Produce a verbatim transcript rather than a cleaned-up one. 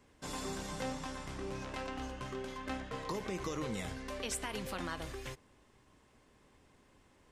COPE Coruña. Estar informado.